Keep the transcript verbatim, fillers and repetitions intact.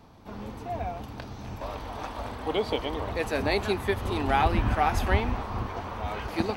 Me too. What is it anyway? It's a nineteen fifteen Raleigh cross frame. If you look